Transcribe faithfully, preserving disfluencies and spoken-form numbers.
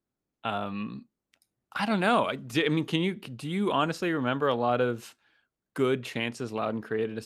Um, I don't know. I d I mean, can you do you honestly remember a lot of good chances Loudon created,